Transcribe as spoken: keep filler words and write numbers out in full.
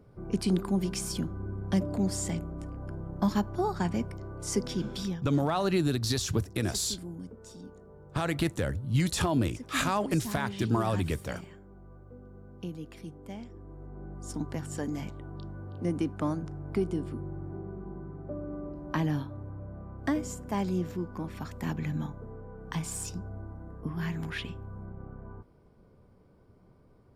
est une conviction, un concept en rapport avec ce qui est bien. The morality that exists within us. How to get there? You tell me. How, in fact, did morality get there? Et les critères sont personnels, ne dépendent que de vous. Alors, installez-vous confortablement, assis ou allongé.